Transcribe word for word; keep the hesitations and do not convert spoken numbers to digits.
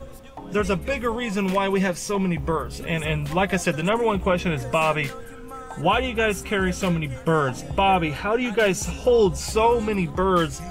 there's a bigger reason why we have so many birds. And, and like I said, the number one question is, Bobby, why do you guys carry so many birds? Bobby, how do you guys hold so many birds